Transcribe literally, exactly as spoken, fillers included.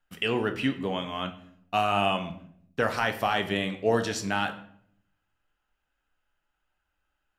ill repute going on, um, they're high-fiving or just not